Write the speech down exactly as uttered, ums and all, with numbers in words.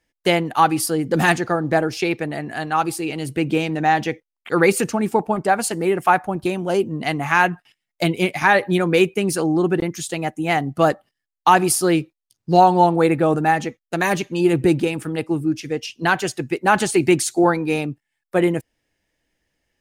then obviously the Magic are in better shape. And, and, and obviously in his big game, the Magic erased a twenty-four point deficit, made it a five point game late, and, and had, and it had, you know, made things a little bit interesting at the end. But obviously long, long way to go. The Magic, the Magic need a big game from Nikola Vucevic, not just a bit, not just a big scoring game, but in a